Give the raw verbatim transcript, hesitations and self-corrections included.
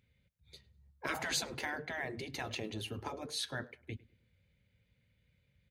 After some character and detail changes, Republic's script became